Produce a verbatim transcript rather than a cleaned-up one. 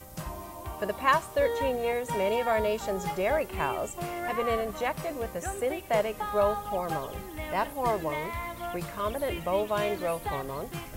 For the past thirteen years, many of our nation's dairy cows have been injected with a synthetic growth hormone. That hormone, recombinant bovine growth hormone,